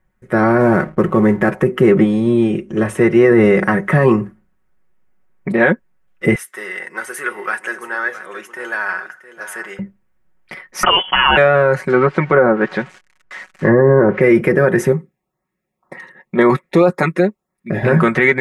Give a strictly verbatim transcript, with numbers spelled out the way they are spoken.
Estaba por comentarte que vi la serie de Arcane. ¿Ya? Este, no sé si lo jugaste alguna vez o viste la, la serie. Sí, las, las dos temporadas, de hecho. Ah, ok, ¿y qué te pareció? Me gustó bastante. Ajá. Encontré que